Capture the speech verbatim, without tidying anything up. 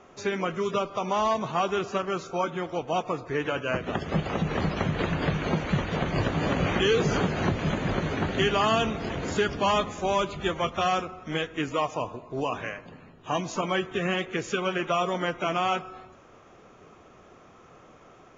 से मौजूदा तमाम हाजिर सर्विस फौजियों को वापस भेजा जाएगा। इस ऐलान से पाक फौज के वकार में इजाफा हुआ है। हम समझते हैं कि सिविल इदारों में तैनात